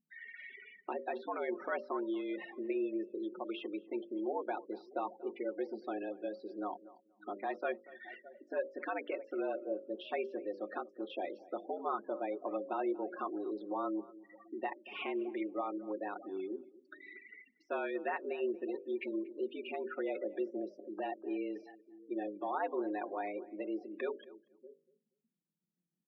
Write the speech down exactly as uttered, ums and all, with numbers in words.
I, I just want to impress on you means that you probably should be thinking more about this stuff if you're a business owner versus not. Okay, so to, to kind of get to the, the, the chase of this, or cut to the chase, the hallmark of a, of a valuable company is one that can be run without you. So that means that if you can, if you can create a business that is, you know, viable in that way, that is built